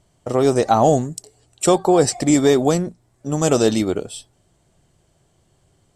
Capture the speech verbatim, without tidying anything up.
Durante el desarrollo de "Aum", Shoko escribe buen número de libros.